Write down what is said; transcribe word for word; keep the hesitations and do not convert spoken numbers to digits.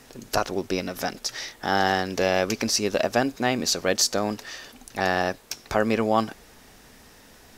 that will be an event. And uh, we can see the event name is a redstone uh, parameter one.